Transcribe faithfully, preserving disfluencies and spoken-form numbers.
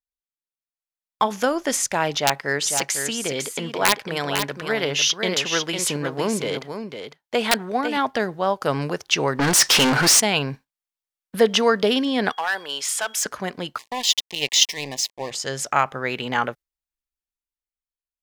Although the Skyjackers succeeded, succeeded in blackmailing, in blackmailing the, British the British into releasing, into the, releasing wounded, the wounded, they had worn they, out their welcome with Jordan's King Hussein. The Jordanian army subsequently crushed the extremist forces operating out of